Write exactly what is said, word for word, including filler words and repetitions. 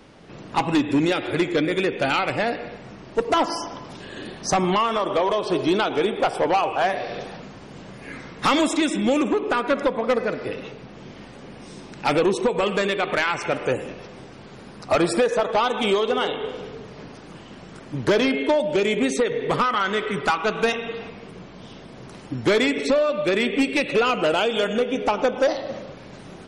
अपनी दुनिया खड़ी करने के लिए तैयार है, उतना सम्मान और गौरव से जीना गरीब का स्वभाव है। हम उसकी इस मूलभूत ताकत को पकड़ करके अगर उसको बल देने का प्रयास करते हैं, और इसलिए सरकार की योजनाएं गरीब को गरीबी से बाहर आने की ताकत दें, गरीब से गरीबी के खिलाफ लड़ाई लड़ने की ताकत दें,